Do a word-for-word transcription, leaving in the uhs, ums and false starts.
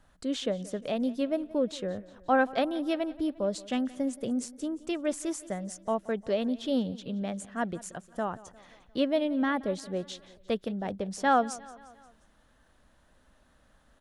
Institutions of any given culture or of any given people strengthens the instinctive resistance offered to any change in men's habits of thought, even in matters which, taken by themselves,